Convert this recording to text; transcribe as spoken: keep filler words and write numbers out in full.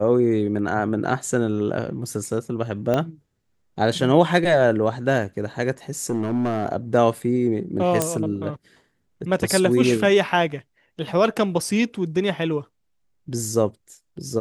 قوي، من أ- من احسن المسلسلات اللي بحبها، علشان هو حاجة لوحدها كده، حاجة تحس ان هم ابدعوا فيه من اه حيث اه ال- اه ما تكلفوش في التصوير. اي حاجة. الحوار كان بسيط والدنيا حلوة. بالظبط،